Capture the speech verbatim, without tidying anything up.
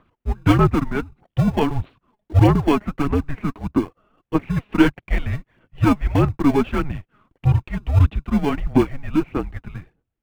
उड्डाणादरम्यान तो माणूस उड्डाण वाचताना दिसत होता असे फ्रॅट केले या विमान प्रवाशाने तुर्की दूरचित्रवाणी वाहिनीला सांगितले.